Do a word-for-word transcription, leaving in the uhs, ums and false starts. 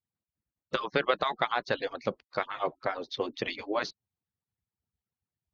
तो फिर बताओ कहाँ चले, मतलब कहाँ का सोच रही हो? वैसे